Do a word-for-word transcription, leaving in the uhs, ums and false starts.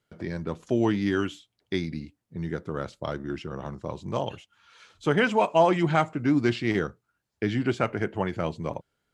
at the end of four years, eighty, and you get the rest five years, you're at one hundred thousand dollars. So here's what all you have to do this year is you just have to hit twenty thousand dollars.